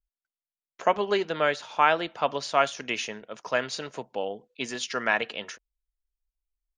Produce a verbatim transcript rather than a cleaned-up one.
Probably the most highly publicized tradition of Clemson football is its dramatic entrance.